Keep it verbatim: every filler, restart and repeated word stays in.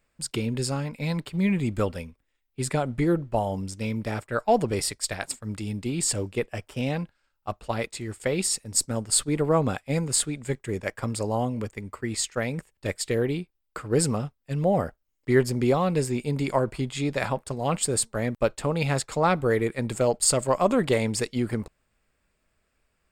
game design, and community building. He's got beard balms named after all the basic stats from D and D, so get a can, apply it to your face, and smell the sweet aroma and the sweet victory that comes along with increased strength, dexterity, charisma, and more. Beards and Beyond is the indie R P G that helped to launch this brand, but Tony has collaborated and developed several other games that you can play.